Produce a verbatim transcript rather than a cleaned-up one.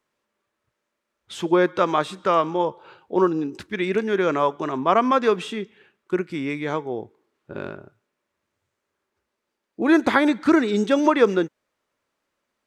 수고했다, 맛있다, 뭐 오늘은 특별히 이런 요리가 나왔거나 말 한마디 없이 그렇게 얘기하고, 예. 우리는 당연히 그런 인정머리 없는